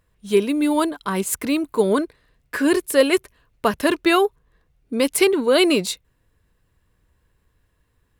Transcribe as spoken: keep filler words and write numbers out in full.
ییٚلہ میون ice cream کون کھٕر ژٔلتھ پتھر پیوٚو، مےٚ ژھیٚنۍ وٲنج۔